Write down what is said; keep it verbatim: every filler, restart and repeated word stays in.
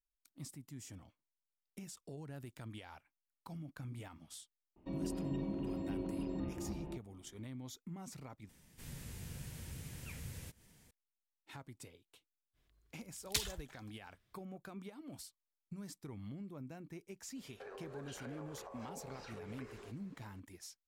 Institutional. Es hora de cambiar. ¿Cómo cambiamos? Nuestro mundo andante exige que evolucionemos más rápido. Happy Take. Es hora de cambiar. ¿Cómo cambiamos? Nuestro mundo andante exige que evolucionemos más rápidamente que nunca antes.